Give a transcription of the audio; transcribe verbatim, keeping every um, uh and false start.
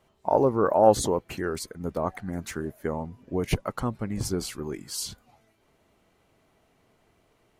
Oliver also appears in the documentary film which accompanies this release.